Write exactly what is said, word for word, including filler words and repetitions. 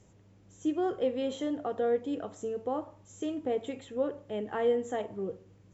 Civil Aviation Authority of Singapore Saint Patrick's Road and Ironside Road